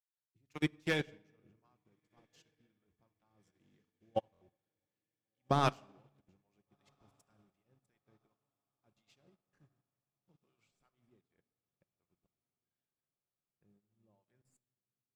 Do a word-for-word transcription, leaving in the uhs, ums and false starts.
I człowiek cieszył się, że ma te dwa, trzy filmy fantazji i chłonął. I marzył o tym, że może kiedyś powstanie więcej tego. A dzisiaj? No to już sami wiecie, jak to wygląda. No więc